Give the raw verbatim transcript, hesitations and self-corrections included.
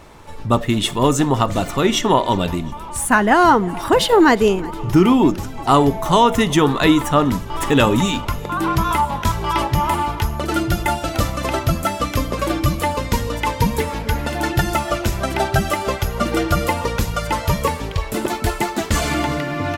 با پیشواز محبت‌های شما آمدیم. سلام، خوش آمدین. درود، اوقات جمعه تان طلایی.